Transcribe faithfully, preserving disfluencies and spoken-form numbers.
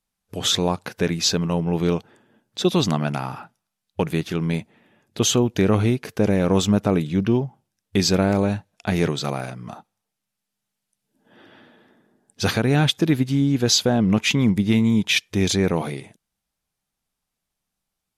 Posla, který se mnou mluvil, co to znamená? Odvětil mi, to jsou ty rohy, které rozmetaly Judu, Izraele a Jeruzalém. Zachariáš tedy vidí ve svém nočním vidění čtyři rohy.